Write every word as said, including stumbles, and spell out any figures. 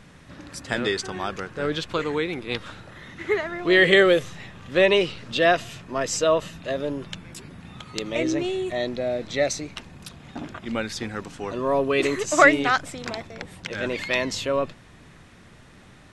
It's ten days till my birthday. Now we just play the waiting game. We are here with Vinny, Jeff, myself, Evan, the amazing, and, and uh, Jesse. You might have seen her before. And we're all waiting to see or not seen my face. if yeah. any fans show up.